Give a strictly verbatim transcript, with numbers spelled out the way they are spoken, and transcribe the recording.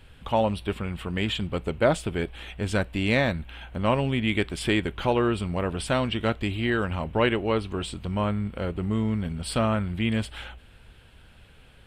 columns, different information, but the best of it is at the end. And not only do you get to say the colors and whatever sounds you got to hear and how bright it was versus the moon, uh, the moon and the sun and Venus,